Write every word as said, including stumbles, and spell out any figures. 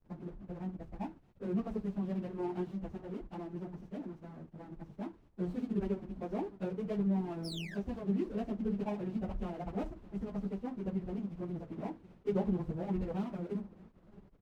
Donc, le programme est transparent. Euh, notre association gère également un gîte à Saint-Palais, à la maison franciscaine, donc ça, programme franciscain. Euh, ce gîte de Mayotte depuis trois ans, euh, également euh, un centre de lutte. Là, c'est un petit peu différent, le gîte appartient à la paroisse, et c'est notre association qui est établie cette année, qui dit qu'on est nos accueillants. Et donc, nous recevons les pèlerins euh, et nous.